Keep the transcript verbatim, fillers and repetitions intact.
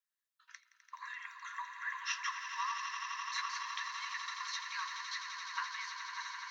Rue Le Clos Blanche Tournois, soixante-deux mille trois cent quarante à Maisonneuve.